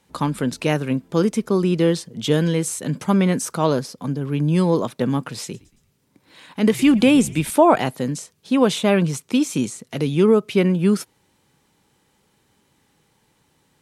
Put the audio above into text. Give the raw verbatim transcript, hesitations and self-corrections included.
conference gathering political leaders, journalists, and prominent scholars on the renewal of democracy. And a few days before Athens, he was sharing his thesis at a European Youth